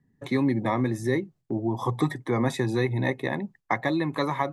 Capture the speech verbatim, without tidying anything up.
يومي بيبقى عامل ازاي وخطتي بتبقى ماشيه ازاي هناك. يعني هكلم كذا حد